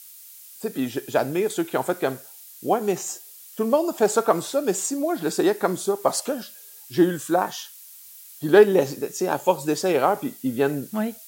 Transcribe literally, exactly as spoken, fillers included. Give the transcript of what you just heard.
Tu sais, puis j'admire ceux qui ont fait comme, ouais, mais tout le monde fait ça comme ça, mais si moi, je l'essayais comme ça, parce que j'ai eu le flash, puis là, tu sais, à force d'essai-erreur, puis ils viennent oui.